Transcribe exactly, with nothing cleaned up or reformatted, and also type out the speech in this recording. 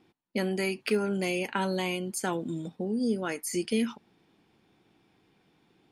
人哋叫你阿靚就唔好以為自己紅